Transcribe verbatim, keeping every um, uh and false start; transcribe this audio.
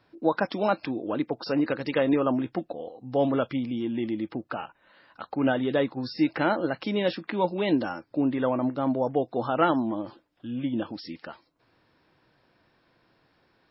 Wakati watu walipokusanyika katika eneo la mlipuko, bomu la pili lililipuka. Hakuna aliyedai kuhusika, lakini inashukiwa huenda kundi la wanamgambo wa Boko Haram linahusika.